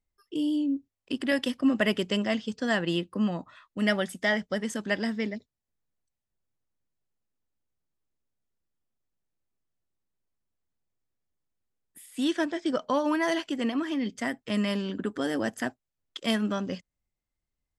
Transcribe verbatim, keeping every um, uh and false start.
Y, y creo que es como para que tenga el gesto de abrir como una bolsita después de soplar las velas. Sí, fantástico. O una de las que tenemos en el chat, en el grupo de WhatsApp, en donde